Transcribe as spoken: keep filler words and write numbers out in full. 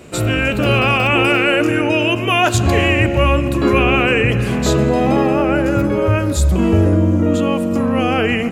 The time you must keep on trying, smile and use of crying.